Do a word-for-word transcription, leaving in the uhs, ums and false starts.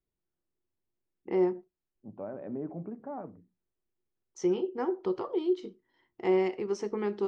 É. Então é, é meio complicado. Sim, não, totalmente. É, e você comentou